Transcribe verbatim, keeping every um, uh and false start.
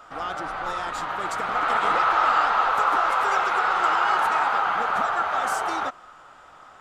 Rodgers play action, fakes down. Not gonna get hit from behind. Football's still on the ground. The Lions have it. Recovered by Steven.